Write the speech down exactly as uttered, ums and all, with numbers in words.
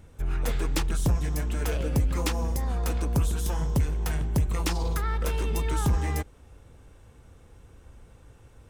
Это будто сон, где нету рядом никого. Это просто сон, где нет никого. Это будто сон, где нет...